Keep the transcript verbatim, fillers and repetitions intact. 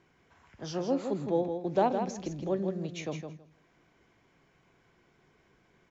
Живой футбол, удар баскетбольным мячом.